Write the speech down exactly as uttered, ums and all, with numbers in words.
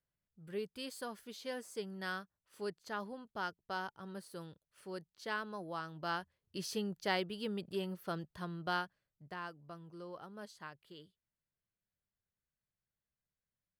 British ꯑꯣꯐꯤꯁ꯭ꯌꯦꯜꯁꯤꯡꯅ food ꯆꯍꯨꯝ ꯄꯥꯛꯄ ꯑꯃꯁꯨꯡ ꯐꯨꯠ ꯆꯥꯝꯃ ꯋꯥꯡꯕ ꯏꯁꯤꯡꯆꯥꯏꯕꯤꯒꯤ ꯃꯤꯠꯌꯦꯡꯐꯝ ꯊꯝꯕ ꯗꯥꯛ ꯕꯪꯒꯂꯣ ꯑꯃ ꯁꯥꯈꯤ꯫